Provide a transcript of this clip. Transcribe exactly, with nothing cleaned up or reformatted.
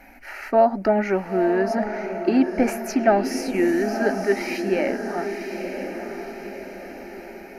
fort dangereuse et pestilencieuse de fièvre.